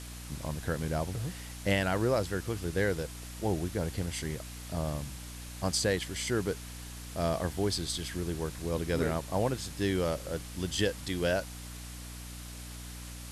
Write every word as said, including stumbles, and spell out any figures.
on the Current Mood album. Mm-hmm. And I realized very quickly there that, whoa, we've got a chemistry um, on stage for sure, but uh, our voices just really worked well together. Right. And I, I wanted to do a, a legit duet